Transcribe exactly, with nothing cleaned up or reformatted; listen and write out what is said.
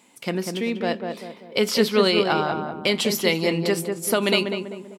chemistry, chemistry but, but it's just, it's really, just really um, interesting, interesting and just, just so many, so many